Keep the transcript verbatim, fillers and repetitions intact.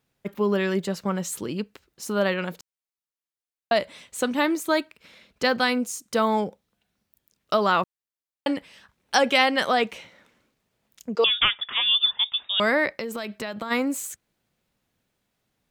like will literally just want to sleep so that I don't have to. But sometimes like deadlines don't allow. And again, like go is like deadlines